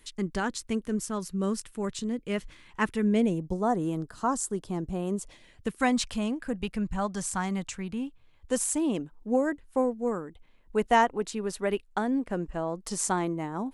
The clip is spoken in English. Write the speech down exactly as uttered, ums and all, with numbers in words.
and Dutch think themselves most fortunate if, after many bloody and costly campaigns, the French king could be compelled to sign a treaty, the same, word for word, with that which he was ready uncompelled to sign now